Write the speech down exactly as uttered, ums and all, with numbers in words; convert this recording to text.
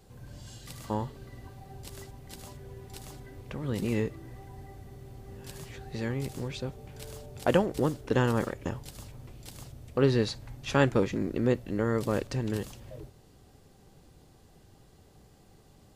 Huh? Don't really need it. Actually, is there any more stuff? I don't want the dynamite right now. What is this? Shine potion. Emit nerve at ten minutes.